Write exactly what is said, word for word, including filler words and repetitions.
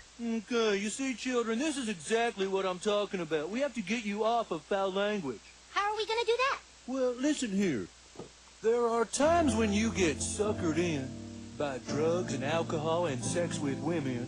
Okay, you see, children, this is exactly what I'm talking about. We have to get you off of foul language. How are we gonna do that? Well, listen here. There are times when you get suckered in by drugs and alcohol and sex with women.